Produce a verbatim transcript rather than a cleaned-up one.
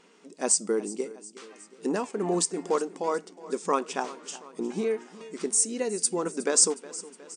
as Burden gave. And now for the most important part, the front challenge. And here, you can see that it's one of the best of